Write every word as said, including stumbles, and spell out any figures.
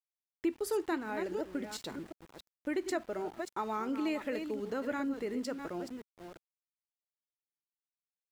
திப்பு சுல்தான் ஆளுங்க பிடிச்சிட்டாங்க. பிடிச்சப்புறம் அவன் ஆங்கிலேயர்களுக்கு உதவுறான்னு தெரிஞ்சப்புறம்